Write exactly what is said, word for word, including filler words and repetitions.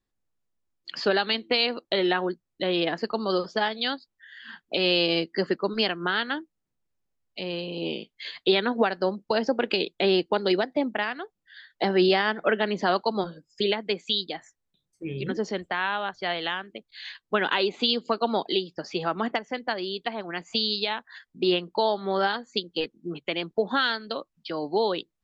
Solamente en la ul- eh, hace como dos años eh, que fui con mi hermana, eh, ella nos guardó un puesto porque eh, cuando iban temprano habían organizado como filas de sillas y uno Sí. se sentaba hacia adelante. Bueno, ahí sí fue como, listo, si vamos a estar sentaditas en una silla bien cómoda, sin que me estén empujando, yo voy.